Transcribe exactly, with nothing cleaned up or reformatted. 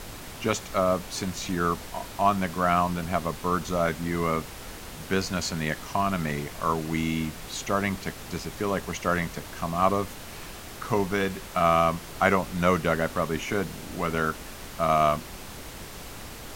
just uh, since you're on the ground and have a bird's eye view of business and the economy, are we starting to, does it feel like we're starting to come out of COVID? Um, I don't know, Doug, I probably should, whether uh,